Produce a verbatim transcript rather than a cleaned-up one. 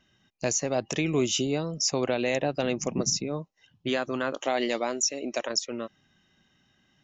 La seva trilogia sobre l'era de la informació li ha donat rellevància internacional.